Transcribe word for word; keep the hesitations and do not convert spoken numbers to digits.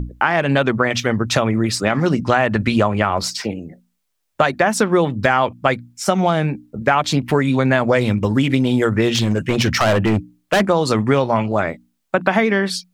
I had another branch member tell me recently, I'm really glad to be on y'all's team. Like, that's a real vouch, like someone vouching for you in that way and believing in your vision and the things you're trying to do. That goes a real long way. But the haters,